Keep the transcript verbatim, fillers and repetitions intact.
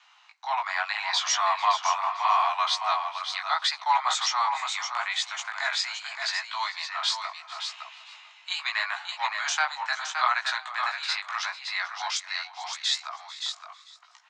Kolme ja neljäsosaa maapallon maa-alasta ja kaksi kolmasosaa ympäristöstä kärsii ihmisen toiminnasta. Ihminen on myös hävittänyt kahdeksankymmentäviisi prosenttia kosteikoista.